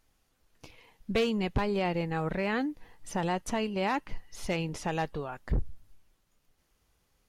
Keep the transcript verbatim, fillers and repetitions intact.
Behin epailearen aurrean, salatzaileak zein salatuak.